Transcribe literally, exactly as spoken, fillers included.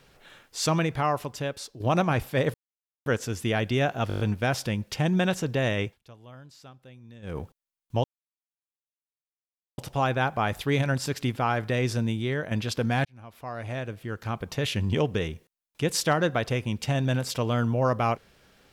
So many powerful tips. One of my favorites is the idea of investing ten minutes a day to learn something new. Multiply that by three hundred sixty-five days in the year and just imagine how far ahead of your competition you'll be. Get started by taking ten minutes to learn more about